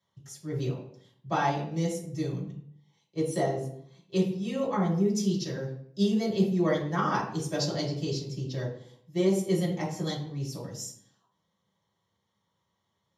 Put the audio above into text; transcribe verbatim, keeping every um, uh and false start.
Review by Miss Dune. It says, if you are a new teacher, even if you are not a special education teacher, this is an excellent resource.